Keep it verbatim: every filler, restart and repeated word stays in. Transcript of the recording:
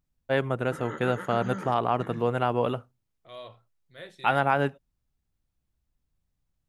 ايام مدرسة وكده، فنطلع على العرض اللي هو نلعب عقلة. اه ماشي انا يعني. العادة